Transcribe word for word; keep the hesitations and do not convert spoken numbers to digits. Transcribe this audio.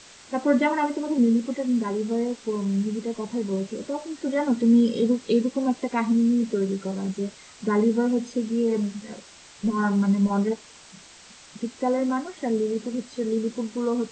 তারপর যেমন আমি তোমাকে লিলিপুটের গালিভারের মুভিটার কথাই বলছি, এটাও কিন্তু জানো তুমি এরকম একটা কাহিনী নিয়ে তৈরি করা, যে গালিভার হচ্ছে গিয়ে মানে মডার্ন শীতকালের মানুষ, আর লিলিপুট হচ্ছে লিলিপুট গুলো